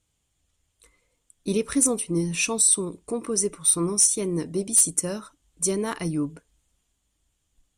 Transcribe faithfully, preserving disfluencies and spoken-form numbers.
Il y présente une chanson composée pour son ancienne baby-sitter, Diana Ayoub.